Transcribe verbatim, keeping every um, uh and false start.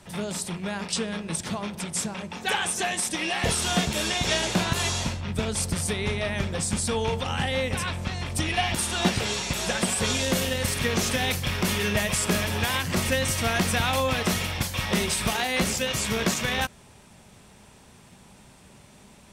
Wirst du merken, es kommt die Zeit, das ist die letzte Gelegenheit. Wirst du sehen, es ist so weit, die letzte, das Ziel ist gesteckt, die letzte Nacht ist verdaut. Ich weiß, es wird schwer.